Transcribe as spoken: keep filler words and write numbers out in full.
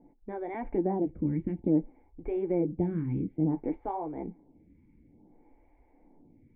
Now then after that, of course, after David dies and after Solomon,